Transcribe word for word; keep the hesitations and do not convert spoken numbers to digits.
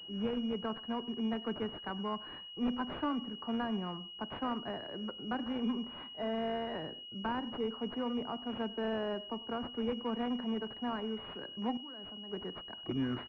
jej nie dotknął i innego dziecka, bo nie patrzyłam tylko na nią, patrzyłam e, bardziej, e, bardziej chodziło mi o to, żeby po prostu jego ręka nie dotknęła już w ogóle żadnego dziecka. To nie jest